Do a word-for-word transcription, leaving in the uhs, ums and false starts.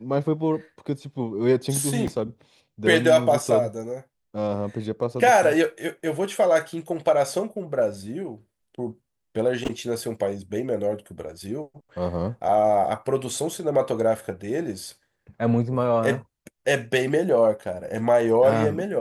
Mas foi por, porque, tipo, eu ia, tinha que dormir, Sim, sabe? Daí eu perdeu a não vi todo. passada, né? Aham, perdi a passada Cara, só. eu, eu, eu vou te falar que em comparação com o Brasil, por, pela Argentina ser um país bem menor do que o Brasil, Aham. a, a produção cinematográfica deles É muito maior, né? é, é bem melhor, cara. É maior e Ah, é melhor.